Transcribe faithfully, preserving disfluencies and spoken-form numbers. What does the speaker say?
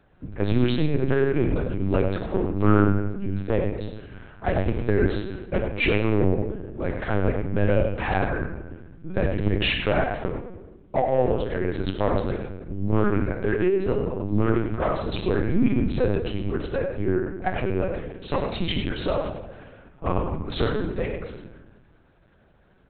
As you were saying earlier, that you like to learn new things, I think there's a general, like, kind of like meta pattern that you can extract from all those areas as far as like learning that there is a, a learning process where you even said the keywords that you're actually like someone teaching yourself um, certain things.